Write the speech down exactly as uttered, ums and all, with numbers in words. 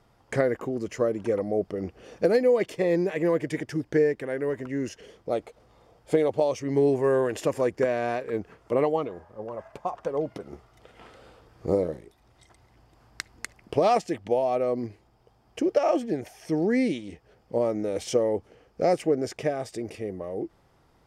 kind of cool to try to get them open. And I know I can. I know I can take a toothpick, and I know I can use like fingernail polish remover and stuff like that. And but I don't want to. I want to pop it open. All right. Plastic bottom, two thousand three on this. So that's when this casting came out.